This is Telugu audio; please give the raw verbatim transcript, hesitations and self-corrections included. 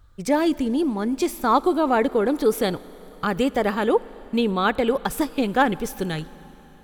నిజాయితీని మంచి సాకుగా వాడుకోవడం చూశాను. అదే తరహాలో నీ మాటలు అసహ్యంగా అనిపిస్తున్నాయి.